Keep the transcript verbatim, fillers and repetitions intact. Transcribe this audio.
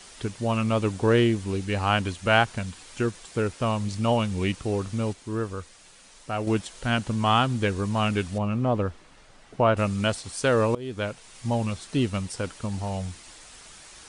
at one another gravely behind his back and jerked their thumbs knowingly toward Milk River, by which pantomime they reminded one another, quite unnecessarily, that Mona Stevens had come home.